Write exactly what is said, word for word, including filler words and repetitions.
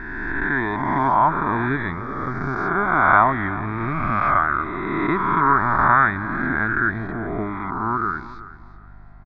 offer a living value if you are inclined to enter into holy orders.